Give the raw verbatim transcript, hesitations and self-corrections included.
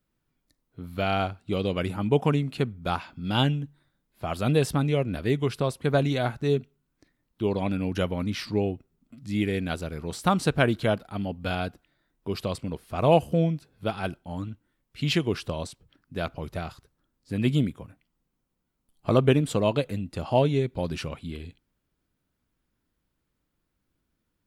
و یادآوری هم بکنیم که بهمن فرزند اسفندیار نوه گشتاسپ که ولیعهد دوران نوجوانیش رو زیر نظر رستم سپری کرد، اما بعد گشتاسپ رو فرا خوند و الان پیش گشتاسپ در پایتخت زندگی میکنه. حالا بریم سراغ انتهای پادشاهی